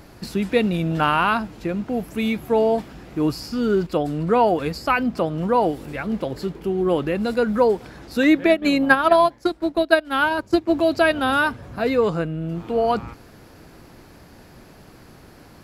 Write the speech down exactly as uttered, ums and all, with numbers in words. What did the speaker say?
随便你拿，全部 free flow， 有四种肉，诶，三种肉，两种是猪肉，连那个肉随便你拿咯，吃不够再拿，吃不够再拿，还有很多。